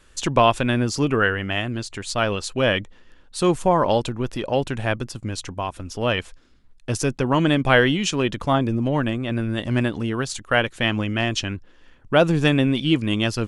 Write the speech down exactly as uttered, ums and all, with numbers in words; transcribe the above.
Mister Boffin and his literary man, Mister Silas Wegg, so far altered with the altered habits of Mister Boffin's life, as that the Roman Empire usually declined in the morning and in the eminently aristocratic family mansion, rather than in the evening as of